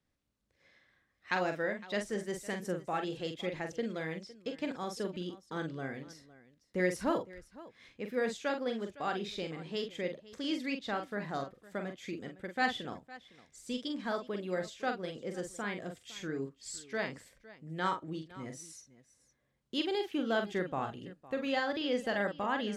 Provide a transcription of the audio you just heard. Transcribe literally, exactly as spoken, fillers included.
However, just as this sense of body hatred has been learned, it can also be unlearned. There is hope. If you are struggling with body shame and hatred, please reach out for help from a treatment professional. Seeking help when you are struggling is a sign of true strength, not weakness. Even if you loved your body, the reality is that our bodies